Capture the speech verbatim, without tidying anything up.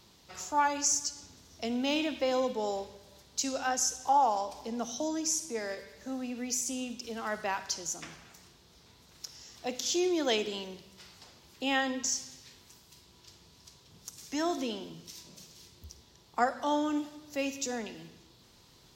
Christ and made available to us all in the Holy Spirit who we received in our baptism. Accumulating and building our own faith journey.